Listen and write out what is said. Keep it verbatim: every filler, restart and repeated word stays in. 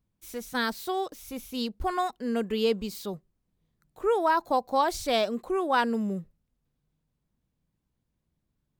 sesan so sisi pono nnodoeɛ bi so. Kuruwa kɔkɔɔ hyɛ nkuruwa no mu.